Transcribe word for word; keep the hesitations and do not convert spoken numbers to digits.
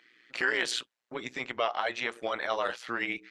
Curious what you think about I G F one L R three